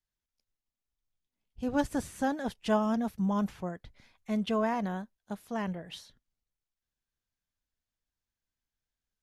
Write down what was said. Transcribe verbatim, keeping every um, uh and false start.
He was the son of John of Montfort and Joanna of Flanders.